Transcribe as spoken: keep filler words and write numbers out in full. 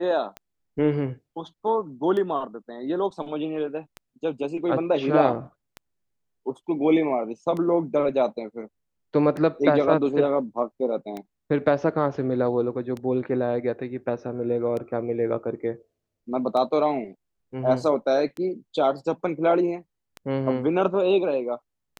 गया, उसको गोली मार देते हैं। ये लोग समझ ही नहीं लेते, जब जैसे कोई बंदा हिला उसको गोली मार दी, सब लोग डर जाते हैं। फिर तो मतलब एक जगह पैसा दूसरी फिर जगह भागते रहते हैं। फिर पैसा कहाँ से मिला वो लोग को, जो बोल के लाया गया था कि पैसा मिलेगा और क्या मिलेगा करके? मैं बता तो रहा हूँ, हम्म ऐसा होता है कि चार सौ छप्पन खिलाड़ी हैं, हम्म अब हम्म विनर तो एक रहेगा,